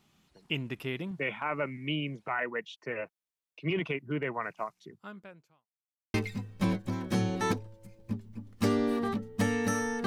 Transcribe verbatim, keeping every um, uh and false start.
Indicating? They have a means by which to communicate who they want to talk to. I'm Ben Tom.